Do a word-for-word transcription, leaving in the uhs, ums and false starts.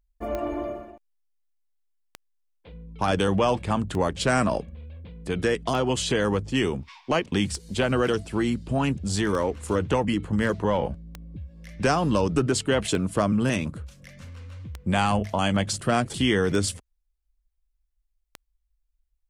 Hi there, welcome to our channel. Today I will share with you LightLeaks Generator three point oh for Adobe Premiere Pro. Download the description from link. Now I'm extract here this